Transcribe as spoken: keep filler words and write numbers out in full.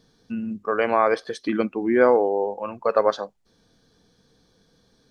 un problema de este estilo en tu vida o, o nunca te ha pasado?